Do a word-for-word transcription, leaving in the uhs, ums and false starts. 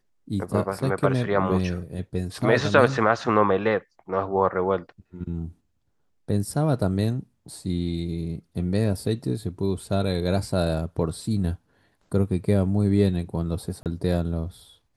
Y Me, ta- me- sabes me que me, parecería mucho. me he Se me, pensado eso se se también, me hace un omelette, no es huevo revuelto. mm, pensaba también si en vez de aceite se puede usar eh, grasa porcina. Creo que queda muy bien eh, cuando se saltean los,